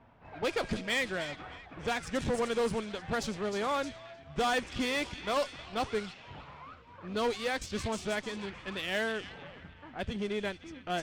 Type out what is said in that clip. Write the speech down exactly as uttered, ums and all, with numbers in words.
Wake up command grab. Zach's good for one of those when the pressure's really on. Dive kick. Nope, nothing. No E X, just wants Zach in the, in the air. I think he needed an uh,